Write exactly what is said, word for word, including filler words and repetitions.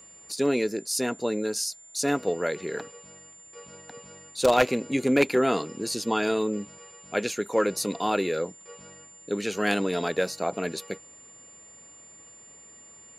it's doing is it's sampling this sample right here. So I can you can make your own. This is my own. I just recorded some audio. It was just randomly on my desktop, and I just picked